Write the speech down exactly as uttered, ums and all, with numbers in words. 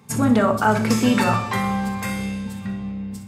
Window of cathedral.